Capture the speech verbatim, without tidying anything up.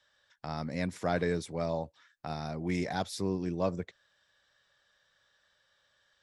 um, and Friday as well. Uh, we absolutely love the